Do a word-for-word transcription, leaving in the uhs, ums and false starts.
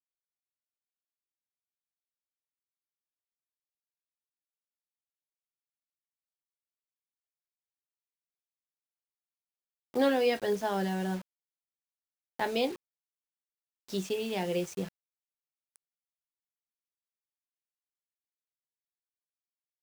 No lo había pensado, la verdad. También quisiera ir a Grecia.